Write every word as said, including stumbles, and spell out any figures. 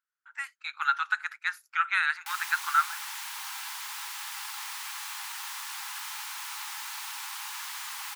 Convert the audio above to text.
Sí, que con la torta que te quedas, creo que de vez en cuando te quedas con hambre.